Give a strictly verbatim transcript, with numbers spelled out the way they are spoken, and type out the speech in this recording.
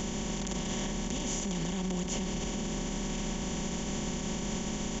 песня на работе